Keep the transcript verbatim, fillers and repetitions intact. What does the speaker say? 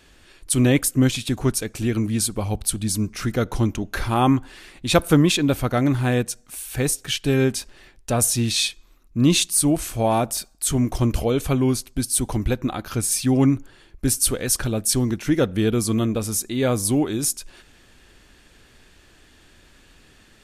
Zunächst möchte ich dir kurz erklären, wie es überhaupt zu diesem Triggerkonto kam. Ich habe für mich in der Vergangenheit festgestellt, dass ich nicht sofort zum Kontrollverlust bis zur kompletten Aggression, bis zur Eskalation getriggert werde, sondern dass es eher so ist,